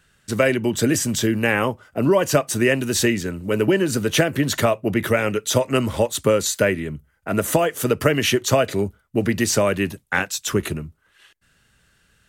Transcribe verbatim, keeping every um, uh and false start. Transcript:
It's available to listen to now and right up to the end of the season, when the winners of the Champions Cup will be crowned at Tottenham Hotspur Stadium, and the fight for the Premiership title will be decided at Twickenham.